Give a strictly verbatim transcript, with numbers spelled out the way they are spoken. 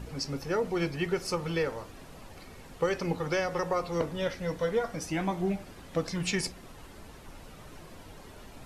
То есть материал будет двигаться влево. Поэтому, когда я обрабатываю внешнюю поверхность, я могу подключить